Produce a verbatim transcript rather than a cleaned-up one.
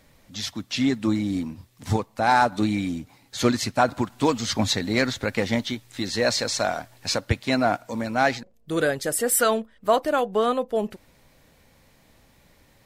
discutido e votado e solicitado por todos os conselheiros para que a gente fizesse essa, essa pequena homenagem. Durante a sessão, Walter Albano pontuou